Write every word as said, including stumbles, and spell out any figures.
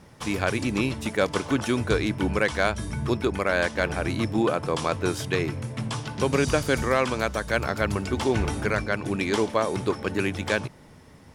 Di hari ini jika berkunjung ke ibu mereka untuk merayakan Hari Ibu atau Mother's Day. Pemerintah federal mengatakan akan mendukung gerakan Uni Eropa untuk penyelidikan